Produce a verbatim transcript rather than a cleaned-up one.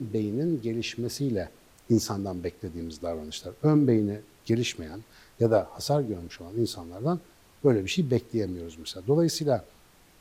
beynin gelişmesiyle insandan beklediğimiz davranışlar. Ön beyni gelişmeyen ya da hasar görmüş olan insanlardan böyle bir şey bekleyemiyoruz mesela. Dolayısıyla